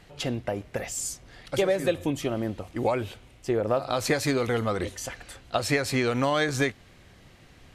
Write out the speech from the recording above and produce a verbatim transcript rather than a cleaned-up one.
ochenta y tres. ¿Qué ves del funcionamiento? Igual. Sí, ¿verdad? Así ha sido el Real Madrid. Exacto. Así ha sido. No es de